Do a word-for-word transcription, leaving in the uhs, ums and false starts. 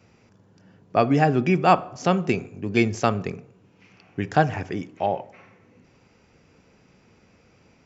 but we have to give up something to gain something. We can't have it all.